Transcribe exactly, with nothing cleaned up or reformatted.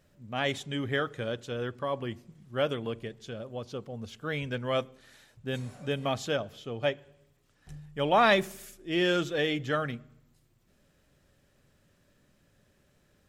nice new haircuts. Uh, they'd probably rather look at uh, what's up on the screen than than than myself. So hey, your life is a journey.